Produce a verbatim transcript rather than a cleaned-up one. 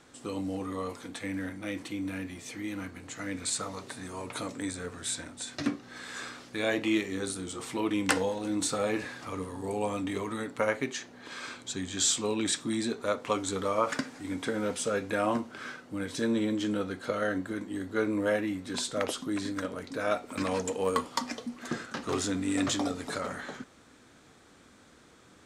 Spill motor oil container in nineteen ninety-three, and I've been trying to sell it to the oil companies ever since. The idea is there's a floating ball inside out of a roll-on deodorant package. So you just slowly squeeze it, that plugs it off. You can turn it upside down. When it's in the engine of the car and good, you're good and ready, you just stop squeezing it like that, and all the oil goes in the engine of the car.